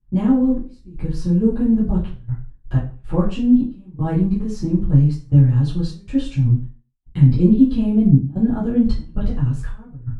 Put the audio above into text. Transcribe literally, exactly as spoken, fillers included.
Now will we speak of Sir Lucan the butler. By fortune he came riding to the same place thereas was Sir Tristram, and in he came in none other intent but to ask harbour.